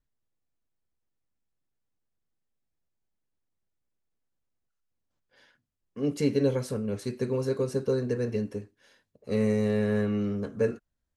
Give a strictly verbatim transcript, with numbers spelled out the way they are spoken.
Mm, sí, tienes razón, no existe como ese concepto de independiente. Em, ven-